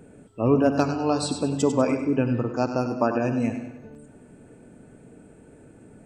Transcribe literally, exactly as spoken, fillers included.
Lalu datanglah si pencoba itu dan berkata kepadanya,